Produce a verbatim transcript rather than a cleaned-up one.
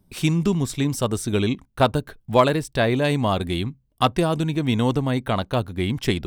ഹിന്ദു മുസ്ലിം സദസ്സുകളിൽ കഥക് വളരെ സ്റ്റൈലായി മാറുകയും അത്യാധുനിക വിനോദമായി കണക്കാക്കുകയും ചെയ്തു.